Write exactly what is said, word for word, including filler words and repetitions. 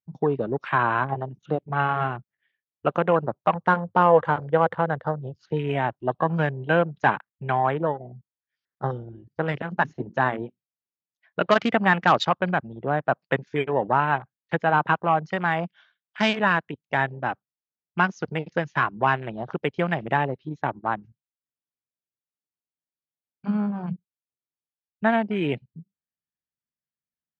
คุยกับลูกค้า อันนั้นเครียดมาก แล้วก็โดนแบบต้องตั้งเป้าทำยอดเท่านั้นเท่านี้ เครียด แล้วก็เงินเริ่มจะน้อยลง เออ ก็เลยต้องตัดสินใจ แล้วก็ที่ทำงานเก่าชอบเป็นแบบนี้ด้วย แบบเป็นฟีลแบบว่า "เธอจะลาพักร้อนใช่ไหม?" ให้ลาติดกันแบบมากสุดไม่เกิน สาม วัน ไรเงี้ย คือไปเที่ยวไหนไม่ได้เลยพี่ สาม วัน อืม นั่นน่ะดิ